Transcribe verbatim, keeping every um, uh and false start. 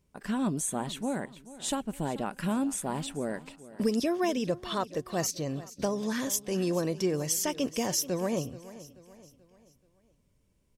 com slash work. Shopify.com slash work. When you're ready to pop the question, the last thing you want to do is second guess the ring.